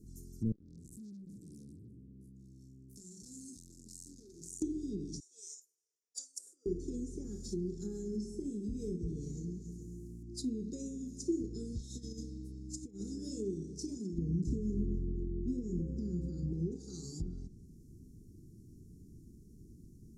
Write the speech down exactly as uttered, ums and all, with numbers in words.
恩赐天下平安岁月绵，举杯敬恩师，祥瑞降人间。愿大法美好。